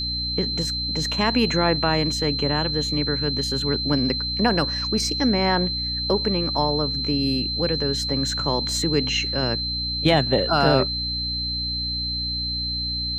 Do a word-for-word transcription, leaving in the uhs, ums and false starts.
It, does does Cabby drive by and say, "Get out of this neighborhood"? This is where when the no no we see a man opening all of the what are those things called sewage? Uh, yeah, the, uh, the